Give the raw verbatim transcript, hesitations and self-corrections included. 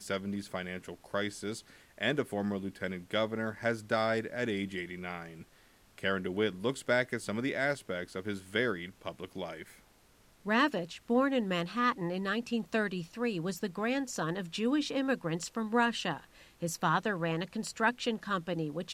seventies financial crisis and a former lieutenant governor, has died at age eighty-nine. Karen DeWitt looks back at some of the aspects of his varied public life. Ravitch, born in Manhattan in nineteen thirty-three, was the grandson of Jewish immigrants from Russia. His father ran a construction company, which